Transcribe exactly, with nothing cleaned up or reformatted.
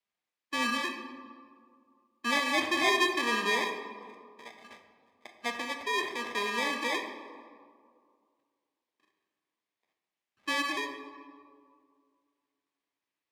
Hı hı. Ne, ne kadar bitirildi? Hatırlatır mısın şey neydi? Hı hı.